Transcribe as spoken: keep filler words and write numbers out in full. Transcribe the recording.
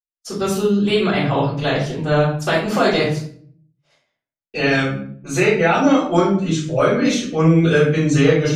so ein bisschen Leben einhauchen gleich in der zweiten Folge. Äh, sehr gerne und ich freue mich und äh, bin sehr gespannt.